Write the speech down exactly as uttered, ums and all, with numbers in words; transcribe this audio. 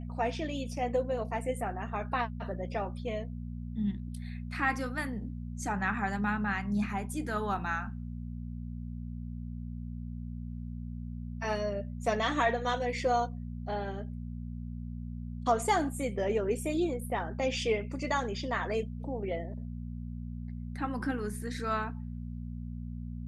环视了一圈都没有发现小男孩爸爸的照片。嗯，他就问小男孩的妈妈：“你还记得我吗？”呃，小男孩的妈妈说：“呃，好像记得，有一些印象，但是不知道你是哪类故人。”汤姆克鲁斯说：“